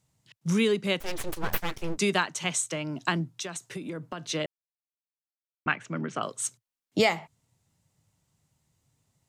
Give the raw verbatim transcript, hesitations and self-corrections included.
really pay attention to that, frankly, and do that testing and just put your budget maximum results. Yeah.